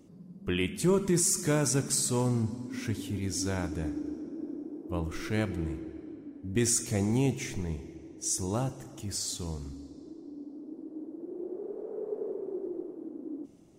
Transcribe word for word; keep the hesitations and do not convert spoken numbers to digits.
Плетет из сказок сон Шахерезада, волшебный, бесконечный, сладкий сон.